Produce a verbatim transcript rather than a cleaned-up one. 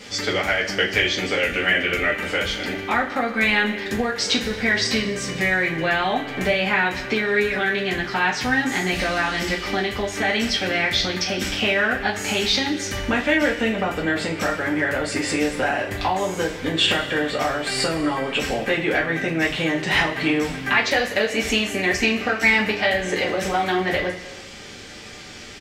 to the high expectations that are demanded in our profession. Our program works to prepare students very well. They have theory learning in the classroom, and they go out into clinical settings where they actually take care of patients. My favorite thing about the nursing program here at O C C is that all of the instructors are so knowledgeable. They do everything they can to help you. I chose O C C's nursing program because it was well known that it was